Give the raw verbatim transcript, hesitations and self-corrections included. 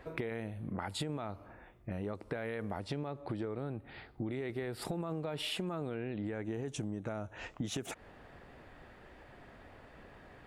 마지막 역다의 마지막 구절은 우리에게 소망과 희망을 이야기해 줍니다. 이십삼